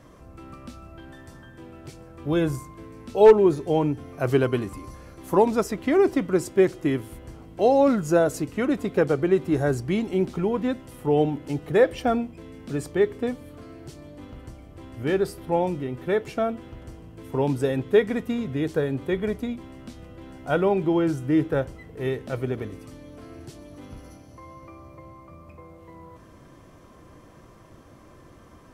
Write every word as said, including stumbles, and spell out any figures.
with always on availability. From the security perspective, all the security capability has been included from encryption perspective, very strong encryption, from the integrity, data integrity, along with data uh, availability.